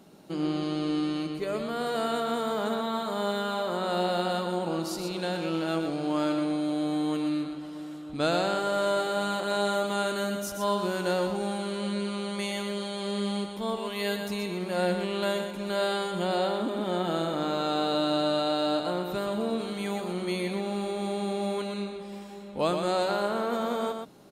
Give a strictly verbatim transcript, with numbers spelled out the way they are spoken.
كما أرسل الأولون ما آمنت قبلهم من قرية أهلكناها أفهم يؤمنون وما